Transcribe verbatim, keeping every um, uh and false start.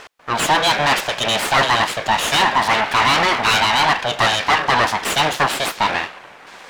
El seu diagnòstic inicial de la situació desencadena gairebé la totalitat de les accions del sistema.